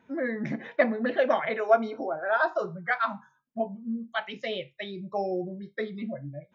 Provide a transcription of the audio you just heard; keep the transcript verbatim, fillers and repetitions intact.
มึงแต่มึงไม่เคยบอกให้รู้ว่ามีผัวแล้วล่าสุดมึงก็เอาผมปฏิเสธตีนโกมึงมีตีนในหัวอยู่ไหน